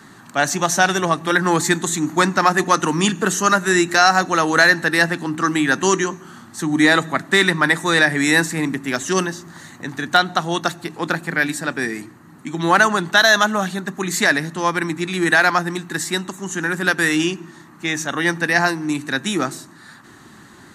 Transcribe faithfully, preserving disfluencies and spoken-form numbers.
para así pasar de los actuales novecientos cincuenta a más de cuatro mil personas dedicadas a colaborar en tareas de control migratorio, seguridad de los cuarteles, manejo de las evidencias e investigaciones, entre tantas otras que, otras que realiza la P D I. Y como van a aumentar además los agentes policiales, esto va a permitir liberar a más de mil trescientos funcionarios de la P D I que desarrollan tareas administrativas